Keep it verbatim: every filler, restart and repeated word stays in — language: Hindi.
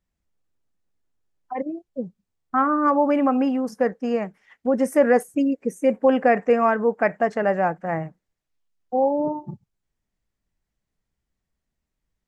अरे हाँ हाँ, वो मेरी मम्मी यूज करती है। वो जिससे रस्सी किससे पुल करते हैं और वो कटता चला जाता है। ओ